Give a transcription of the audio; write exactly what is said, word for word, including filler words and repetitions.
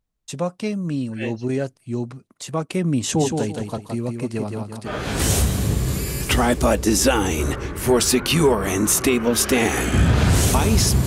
千葉県民を呼ぶや、呼ぶ、千葉県民招待とかっていうわけではなくて。Tripod design for secure and stable stand. Ice